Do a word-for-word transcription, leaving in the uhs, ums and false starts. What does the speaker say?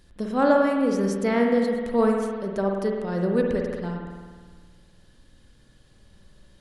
The following is the standard of points adopted by the Whippet Club.